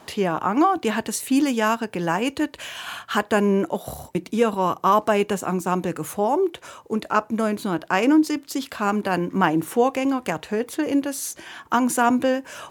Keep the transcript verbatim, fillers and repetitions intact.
Thea Anger, die hat es viele Jahre geleitet, hat dann auch mit ihrer Arbeit das Ensemble geformt und ab neunzehnhunderteinundsiebzig kam dann mein Vorgänger Gerd Hölzel in das Ensemble